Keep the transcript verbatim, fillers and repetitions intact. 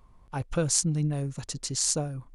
I personally know that it is so.